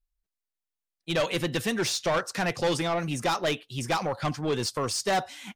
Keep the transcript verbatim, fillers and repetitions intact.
you know, if a defender starts kind of closing out on him, he's got like he's got more comfortable with his first step,